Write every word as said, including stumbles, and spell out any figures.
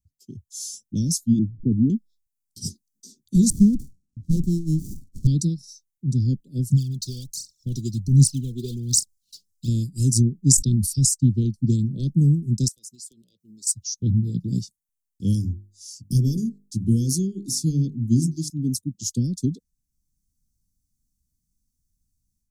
Okay. Lars, wie ist bei dir? Alles gut. Heute Freitag, unser Hauptaufnahmetag. Heute geht die Bundesliga wieder los. Äh, also ist dann fast die Welt wieder in Ordnung. Und das, was nicht so in Ordnung ist, sprechen wir ja gleich. Ja, aber die Börse ist ja im Wesentlichen ganz gut gestartet.